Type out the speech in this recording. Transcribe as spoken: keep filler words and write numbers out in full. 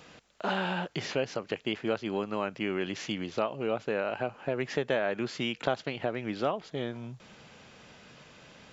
uh it's very subjective because you won't know until you really see result because uh ha~ having said that I do see classmate having results and